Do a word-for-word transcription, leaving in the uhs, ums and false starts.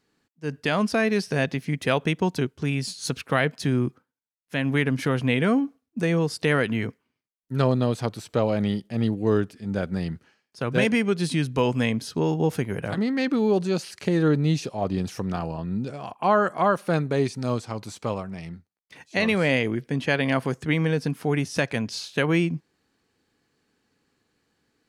The downside is that if you tell people to please subscribe to Van Weirdum Shores NATO, they will stare at you. No one knows how to spell any any word in that name. So that, maybe we'll just use both names. We'll we'll figure it out. I mean, maybe we'll just cater a niche audience from now on. Our our fan base knows how to spell our name. So anyway, we've been chatting now for three minutes and forty seconds. Shall we?